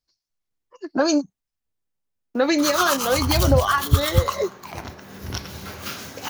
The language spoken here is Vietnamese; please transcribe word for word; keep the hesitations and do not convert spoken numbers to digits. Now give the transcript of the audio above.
nó bị nó bị nhiễm vào nó bị nhiễm vào đồ ăn đấy.